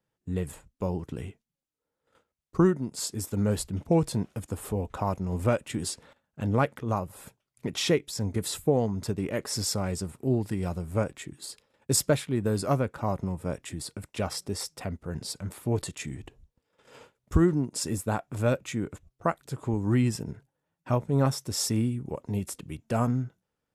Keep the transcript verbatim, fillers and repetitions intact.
live boldly. Prudence is the most important of the four cardinal virtues, and like love, it shapes and gives form to the exercise of all the other virtues, especially those other cardinal virtues of justice, temperance, and fortitude. Prudence is that virtue of practical reason, helping us to see what needs to be done,